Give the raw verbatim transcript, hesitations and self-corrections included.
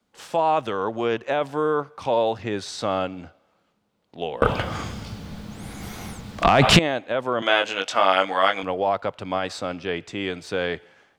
father would ever call his son Lord. I can't ever imagine a time where I'm going to walk up to my son J T and say,